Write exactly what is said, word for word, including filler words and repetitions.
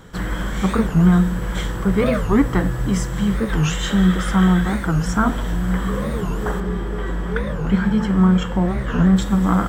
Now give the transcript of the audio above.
вокруг меня. Поверив в это и спив это уже в течение до самого да, конца, приходите в мою школу личного